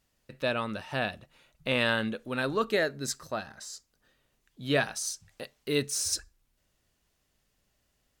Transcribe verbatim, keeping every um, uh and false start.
hit that on the head. And when I look at this class, yes, it's